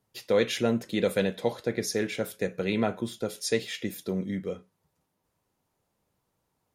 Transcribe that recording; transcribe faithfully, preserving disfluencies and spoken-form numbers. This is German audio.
Deutschland geht auf eine Tochtergesellschaft der Bremer Gustav Zech Stiftung über.